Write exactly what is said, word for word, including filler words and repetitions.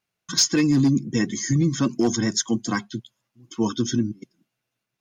Verstrengeling bij de gunning van overheidscontracten moet worden vermeden.